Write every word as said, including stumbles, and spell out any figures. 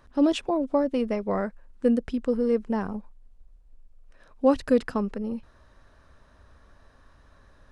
how much more worthy they were than the people who live now. What good company!